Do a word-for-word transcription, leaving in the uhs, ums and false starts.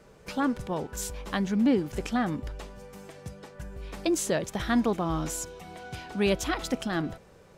clamp bolts and remove the clamp. Insert the handlebars. Reattach the clamp